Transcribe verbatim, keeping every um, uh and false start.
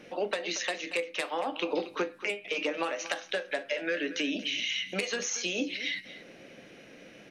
Le groupe industriel du C A C quarante, le groupe Coté, également la start-up, la P M E, le T I, mais aussi